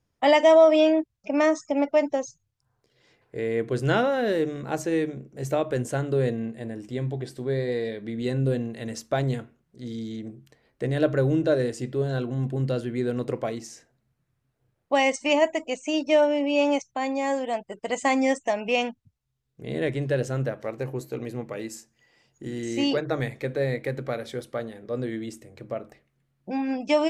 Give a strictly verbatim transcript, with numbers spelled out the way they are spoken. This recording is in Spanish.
Hola Gabo, bien, ¿qué más? ¿Qué me cuentas? Eh, pues nada, em, hace, estaba pensando en, en el tiempo que estuve viviendo en, en España y tenía la pregunta de si tú en algún punto has vivido en otro país. Pues fíjate que sí, yo viví en España durante tres años también. Mira, qué interesante, aparte justo el mismo país. Y Sí, cuéntame, ¿qué te, qué te pareció España? ¿En dónde viviste? ¿En qué parte? mm, yo